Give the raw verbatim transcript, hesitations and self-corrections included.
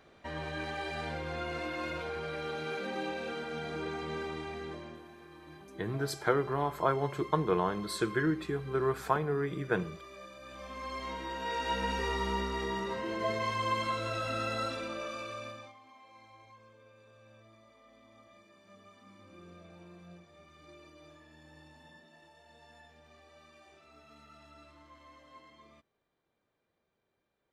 In this paragraph, I want to underline the severity of the refinery event.